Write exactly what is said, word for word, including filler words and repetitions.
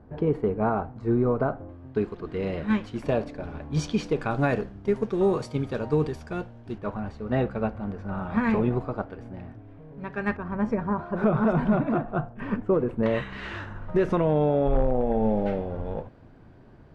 形成が重要だということで、はい、小さいうちから意識して考えるっていうことをしてみたらどうですかといったお話をね伺ったんですが、はい、興味深かったですね。なかなか話が弾みましたね。そうですね。でその